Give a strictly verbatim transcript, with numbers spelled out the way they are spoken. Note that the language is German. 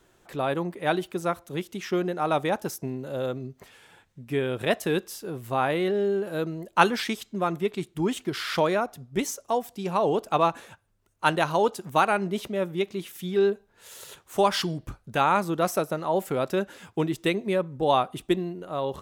Kleidung, ehrlich gesagt, richtig schön den Allerwertesten ähm, gerettet, weil ähm, alle Schichten waren wirklich durchgescheuert bis auf die Haut, aber an der Haut war dann nicht mehr wirklich viel Vorschub da, sodass das dann aufhörte. Und ich denke mir, boah, ich bin auch